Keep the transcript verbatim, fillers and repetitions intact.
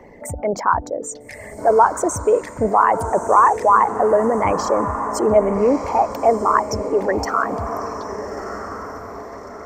and charges. The Luxor Spec provides a bright white illumination, so you have a new pack and light every time.